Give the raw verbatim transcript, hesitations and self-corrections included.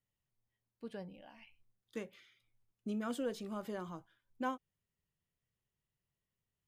不准你来。对，你描述的情况非常好。那